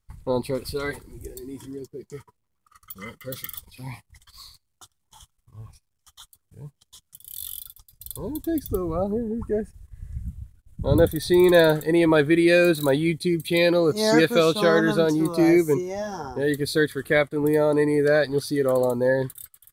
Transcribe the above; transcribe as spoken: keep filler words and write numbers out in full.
I'll try to, sorry, let me get underneath you real quick here. Alright, perfect. Sorry. Okay. Well, it takes a little while here, these guys. I don't know if you've seen uh, any of my videos, my YouTube channel. It's yeah, C F L Charters on YouTube. Us, and yeah. yeah, you can search for Captain Leon, any of that, and you'll see it all on there.